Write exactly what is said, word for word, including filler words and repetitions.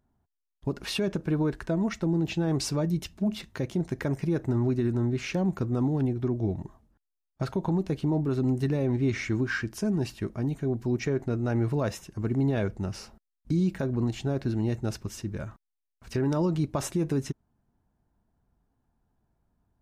Вот все это приводит к тому, что мы начинаем сводить путь к каким-то конкретным выделенным вещам, к одному, а не к другому. Поскольку мы таким образом наделяем вещи высшей ценностью, они как бы получают над нами власть, обременяют нас и как бы начинают изменять нас под себя. В терминологии последователей